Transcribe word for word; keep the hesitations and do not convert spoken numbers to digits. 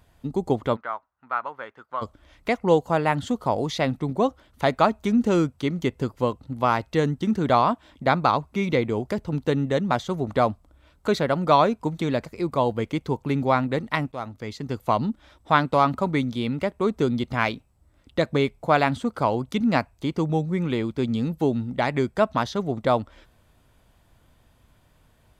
của Cục Trồng trọt và Bảo vệ thực vật. Các lô khoai lang xuất khẩu sang Trung Quốc phải có chứng thư kiểm dịch thực vật và trên chứng thư đó đảm bảo ghi đầy đủ các thông tin đến mã số vùng trồng, cơ sở đóng gói cũng như là các yêu cầu về kỹ thuật liên quan đến an toàn vệ sinh thực phẩm, hoàn toàn không bị nhiễm các đối tượng dịch hại. Đặc biệt, khoai lang xuất khẩu chính ngạch chỉ thu mua nguyên liệu từ những vùng đã được cấp mã số vùng trồng